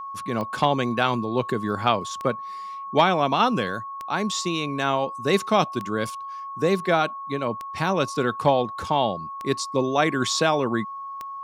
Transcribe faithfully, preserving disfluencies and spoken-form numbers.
you know, calming down the look of your house. But while I'm on there, I'm seeing now they've caught the drift. They've got, you know, palettes that are called Calm. It's the lighter salary